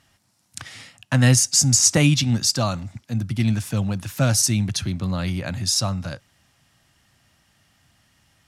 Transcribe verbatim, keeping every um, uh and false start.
And there's some staging that's done in the beginning of the film with the first scene between Bill Nighy and his son that